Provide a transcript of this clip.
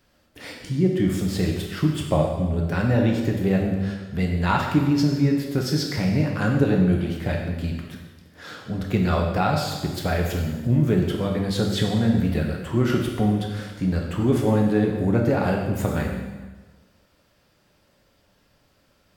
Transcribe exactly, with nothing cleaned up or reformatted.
Hier dürfen selbst Schutzbauten nur dann errichtet werden, wenn nachgewiesen wird, dass es keine anderen Möglichkeiten gibt. Und genau das bezweifeln Umweltorganisationen wie der Naturschutzbund, die Naturfreunde oder der Alpenverein.